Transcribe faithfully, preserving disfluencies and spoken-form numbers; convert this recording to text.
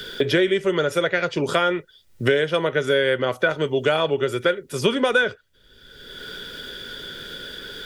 ג'יי ליפוי מנסה לקחת שולחן, ויש שם כזה מאבטח מבוגר, והוא כזה, תזוז לי מהדרך.